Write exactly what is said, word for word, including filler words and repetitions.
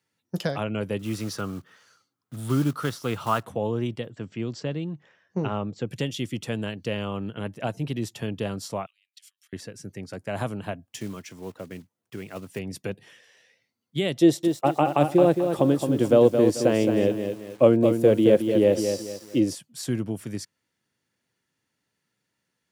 Okay. I don't know. They're using some ludicrously high quality depth of field setting. Hmm. Um, so potentially if you turn that down, and I, I think it is turned down slightly in different presets and things like that. I haven't had too much of a look. I've been doing other things, but yeah, just, just I, I, I feel I like, feel like comments from developers, developers saying, saying that, that only thirty F P S is suitable for this